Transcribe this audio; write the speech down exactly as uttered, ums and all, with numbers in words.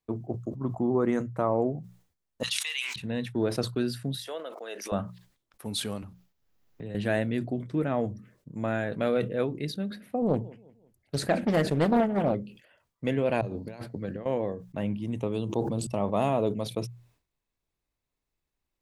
o, o público oriental é diferente, né? Tipo, essas coisas funcionam com eles lá. Funciona. É, já é meio cultural. Mas, mas é, é o- isso mesmo que você falou. Se os caras fizessem o mesmo Ragnarok melhorado, o gráfico melhor, a engine talvez um pouco menos travada, algumas